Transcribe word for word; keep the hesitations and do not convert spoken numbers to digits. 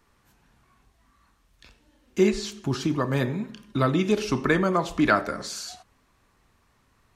És possiblement la líder suprema dels pirates.